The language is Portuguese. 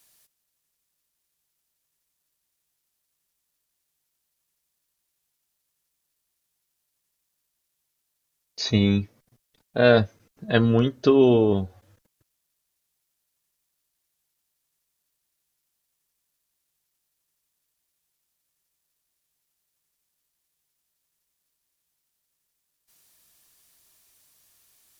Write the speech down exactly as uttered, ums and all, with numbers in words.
Sim. É, é muito.